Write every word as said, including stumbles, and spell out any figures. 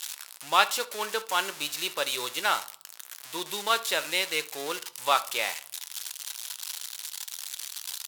मच्छकुंड पन बिजली परियोजना दुदुमा झरने दे कोल वाक़या है।